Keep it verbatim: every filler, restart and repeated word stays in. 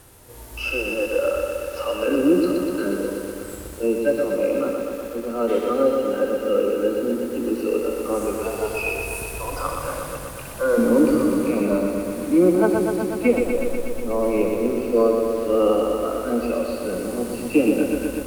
是那个草莓乳草之类的，所以摘草莓嘛，但是它的刚开始来的时候，有的是自己不熟的，然后就开始去农场的。嗯，农场里面呢，因为它它它它它店，然后也不是说呃半小时，然后是店的。